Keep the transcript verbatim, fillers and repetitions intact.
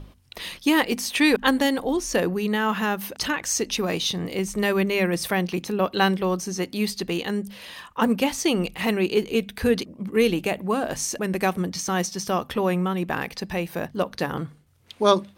Yeah, it's true. And then also we now have tax situation is nowhere near as friendly to lo- landlords as it used to be. And I'm guessing, Henry, it, it could really get worse when the government decides to start clawing money back to pay for lockdown. Well,